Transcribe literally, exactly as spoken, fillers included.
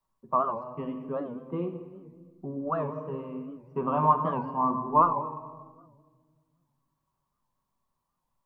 je parle en spiritualité, ouais, c'est c'est vraiment intéressant à voir.